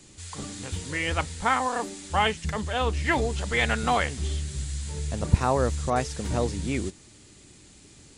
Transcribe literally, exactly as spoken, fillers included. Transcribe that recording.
Goodness me, the power of Christ compels you to be an annoyance. And the power of Christ compels you